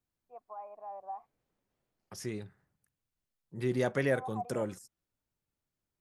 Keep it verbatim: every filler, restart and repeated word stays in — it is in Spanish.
tiempo ahí, la verdad. Sí, yo iría a pelear ¿Cómo con harías? trolls.